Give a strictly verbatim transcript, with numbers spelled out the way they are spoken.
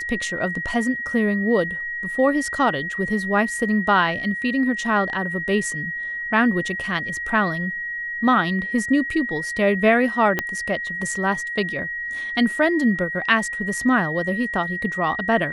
picture of the peasant clearing wood before his cottage with his wife sitting by and feeding her child out of a basin, round which a cat is prowling. Mind, his new pupil stared very hard at the sketch of this last figure, and Frendenberger asked with a smile whether he thought he could draw a better.